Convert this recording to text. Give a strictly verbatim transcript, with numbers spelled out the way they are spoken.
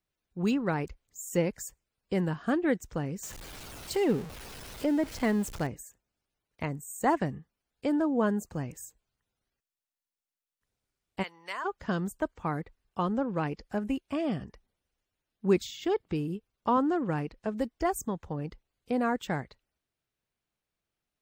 we write six in the hundreds place, two in the tens place, and seven in the ones place. And now comes the part on the right of the and, which should be on the right of the decimal point in our chart.